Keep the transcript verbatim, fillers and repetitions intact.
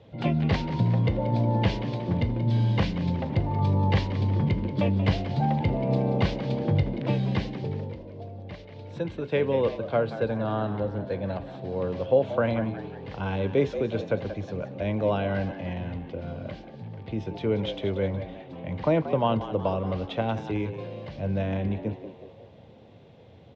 Since the table that the car's sitting on wasn't big enough for the whole frame, I basically just took a piece of angle iron and uh, a piece of two inch tubing and clamped them onto the bottom of the chassis, and then you can